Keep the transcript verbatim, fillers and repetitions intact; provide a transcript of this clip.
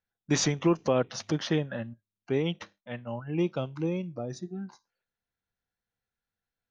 This includes participation in paint and only compliant bicycles.